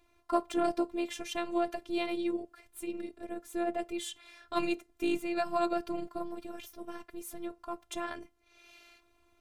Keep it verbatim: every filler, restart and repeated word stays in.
Kapcsolatok még sosem voltak ilyen jók című örökzöldet is, amit tíz éve hallgatunk a magyar-szlovák viszonyok kapcsán.